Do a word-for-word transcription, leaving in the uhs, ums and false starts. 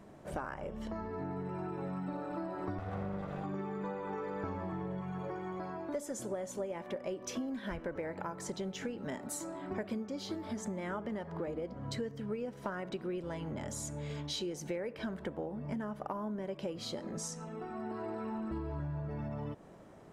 five, This is Leslie after eighteen hyperbaric oxygen treatments. Her condition has now been upgraded to a three of five degree lameness. She is very comfortable and off all medications.